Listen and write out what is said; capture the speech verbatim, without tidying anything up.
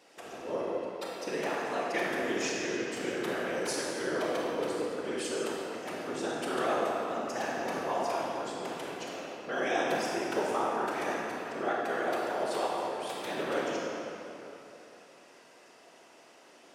Today I would like to introduce you to Marietta Secure, who is the producer and presenter of Untackling Alzheimer's and Dementia. Marietta is the co-founder and director of Alzheimer's and the Register.